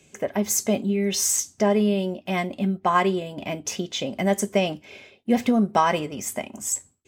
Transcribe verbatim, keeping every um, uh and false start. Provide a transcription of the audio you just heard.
that I've spent years studying and embodying and teaching. And that's the thing. You have to embody these things.